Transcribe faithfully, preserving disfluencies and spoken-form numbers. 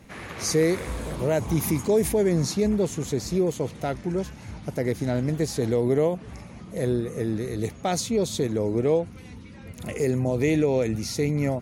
Se ratificó y fue venciendo sucesivos obstáculos hasta que finalmente se logró el, el, el espacio, se logró el modelo, el diseño